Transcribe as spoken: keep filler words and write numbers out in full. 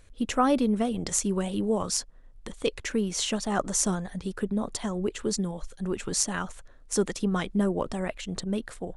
He tried in vain to see where he was. The thick trees shut out the sun, and he could not tell which was north and which was south, so that he might know what direction to make for.